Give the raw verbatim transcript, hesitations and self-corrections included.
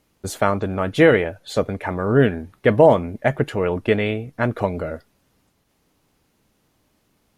is found in Nigeria, southern Cameroon, Gabon, Equatorial Guinea, and Congo.